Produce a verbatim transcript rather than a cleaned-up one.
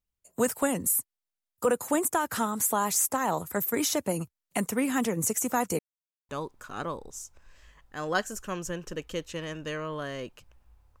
with Quince. Go to quince.com slash style for free shipping and three sixty-five days. Adult cuddles. And Alexis comes into the kitchen and they're like,